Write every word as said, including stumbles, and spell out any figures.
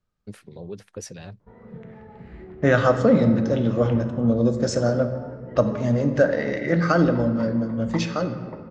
في- موجودة في كأس العالم. هي حرفيا بتقلل الروح انها تكون موجوده في كاس العالم. طب يعني انت ايه الحل؟ ما, ما, ما ما فيش حل.